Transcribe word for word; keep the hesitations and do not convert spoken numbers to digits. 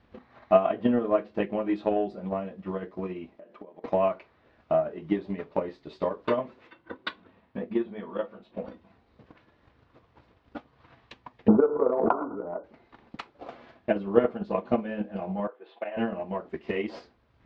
Uh, I generally like to take one of these holes and line it directly at twelve o'clock. Uh, it gives me a place to start from, and it gives me a reference point. And just so I don't lose that, as a reference, I'll come in and I'll mark the spanner and I'll mark the case.